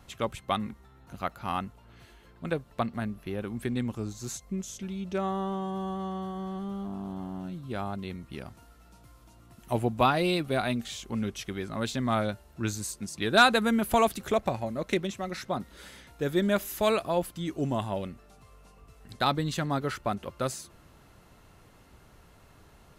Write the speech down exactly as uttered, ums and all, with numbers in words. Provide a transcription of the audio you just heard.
Ich glaube, ich bann Rakan. Und er bannt mein Pferde. Und wir nehmen Resistance Leader. Ja, nehmen wir. Auch wobei, wäre eigentlich unnötig gewesen. Aber ich nehme mal Resistance Leader. Ja, der will mir voll auf die Kloppe hauen. Okay, bin ich mal gespannt. Der will mir voll auf die Umme hauen. Da bin ich ja mal gespannt, ob das...